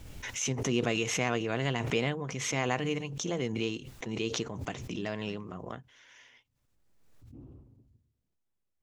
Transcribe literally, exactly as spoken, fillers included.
Siento que para que sea, para que valga la pena, como que sea larga y tranquila, tendríais tendríais que compartirla con alguien más, weón.